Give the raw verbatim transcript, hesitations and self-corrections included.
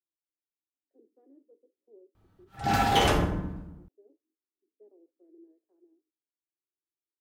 Confronted with a choice between he settled for an Americano.